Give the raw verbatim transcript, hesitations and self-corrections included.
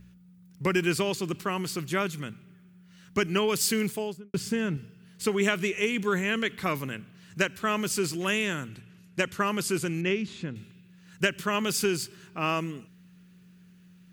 but it is also the promise of judgment. But Noah soon falls into sin. So we have the Abrahamic covenant that promises land, that promises a nation, that promises um,